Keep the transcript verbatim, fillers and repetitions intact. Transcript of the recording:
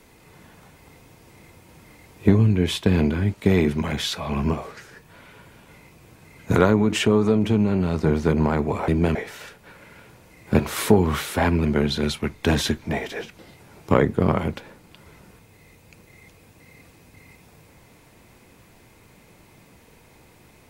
You understand, I gave my solemn oath that I would show them to none other than my wife and four family members as were designated by God.